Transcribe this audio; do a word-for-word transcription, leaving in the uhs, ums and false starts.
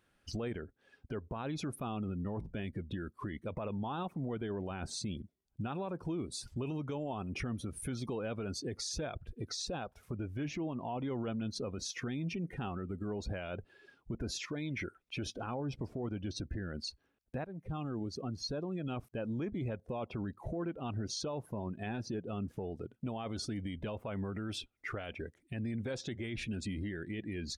Later, their bodies are found in the north bank of Deer Creek, about a mile from where they were last seen. Not a lot of clues, little to go on in terms of physical evidence except, except for the visual and audio remnants of a strange encounter the girls had with a stranger just hours before their disappearance. That encounter was unsettling enough that Libby had thought to record it on her cell phone as it unfolded. No, obviously the Delphi murders, tragic. And the investigation, as you hear, it is